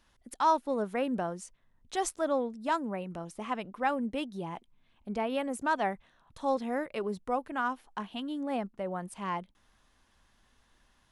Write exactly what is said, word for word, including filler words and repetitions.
It's all full of rainbows, just little young rainbows that haven't grown big yet, and Diana's mother told her it was broken off a hanging lamp they once had.